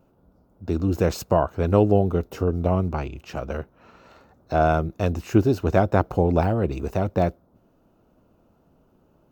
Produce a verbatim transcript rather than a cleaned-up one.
they lose their spark. They're no longer turned on by each other. Um, and the truth is, without that polarity, without that